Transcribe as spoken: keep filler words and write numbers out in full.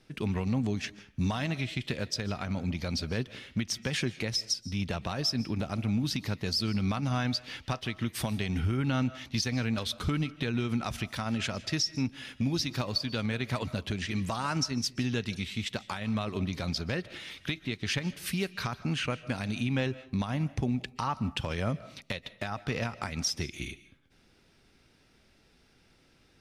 Umrundung, wo ich meine Geschichte erzähle, einmal um die ganze Welt, mit Special Guests, die dabei sind, unter anderem Musiker der Söhne Mannheims, Patrick Glück von den Höhnern, die Sängerin aus König der Löwen, afrikanische Artisten, Musiker aus Südamerika und natürlich im Wahnsinnsbilder die Geschichte einmal um die ganze Welt. Kriegt ihr geschenkt vier Karten, schreibt mir eine E-Mail, mein Punkt abenteuer at r p r eins punkt de.